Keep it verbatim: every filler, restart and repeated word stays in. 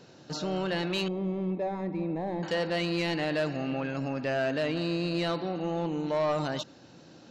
الرسول من بعد ما تبين لهم الهدى لن يضروا الله